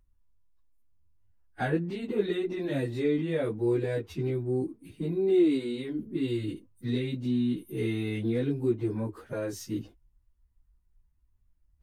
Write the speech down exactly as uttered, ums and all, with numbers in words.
Ardiiɗo leydi Najeriya Bola Tinubu hinne yimɓe leydi e ñalngu demokrasi